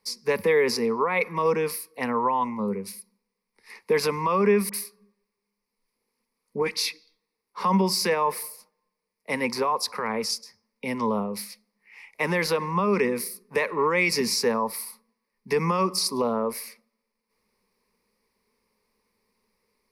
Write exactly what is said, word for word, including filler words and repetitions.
that there is a right motive and a wrong motive. There's a motive which humbles self and exalts Christ in love. And there's a motive that raises self, demotes love,